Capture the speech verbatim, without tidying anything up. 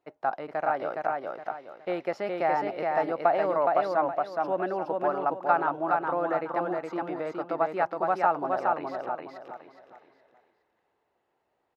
eikä rajoita, rajoita. Eikä sekään, eikä sekään että jopa Euroopassa, Euroopassa Suomen ulkopuolella kananmunat, broilerit ja muut siipiveikot ovat jatkuva salmonella riskillä.